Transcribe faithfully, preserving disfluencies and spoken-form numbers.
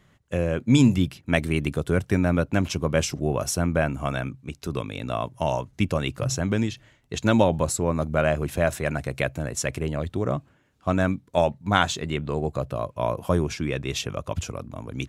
mindig megvédik a történelmet, nem csak a besugóval szemben, hanem mit tudom én, a, a Titanikkal szemben is, és nem abba szólnak bele, hogy felférnek-e ketten egy szekrényajtóra, hanem a más egyéb dolgokat a, a hajó süllyedésével kapcsolatban, vagy mit